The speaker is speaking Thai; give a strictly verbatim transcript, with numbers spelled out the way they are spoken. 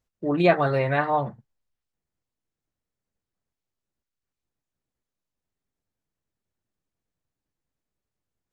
กูเรียกมาเลยหน้าห้อง